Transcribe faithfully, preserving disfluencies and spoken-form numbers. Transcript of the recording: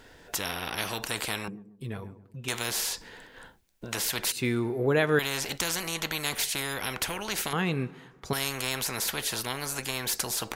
Uh, I hope they can, you know, give us the Switch two or whatever it is. It doesn't need to be next year. I'm totally fine playing games on the Switch as long as the games still support